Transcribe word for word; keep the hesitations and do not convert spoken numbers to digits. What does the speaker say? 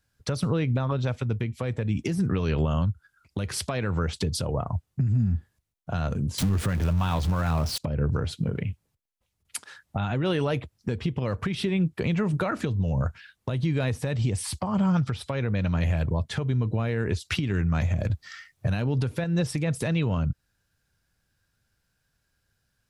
doesn't really acknowledge after the big fight that he isn't really alone, like Spider-Verse did so well. Mm-hmm. Uh, it's referring to the Miles Morales Spider-Verse movie. Uh, I really like that people are appreciating Andrew Garfield more. Like you guys said, he is spot on for Spider-Man in my head, while Tobey Maguire is Peter in my head. And I will defend this against anyone.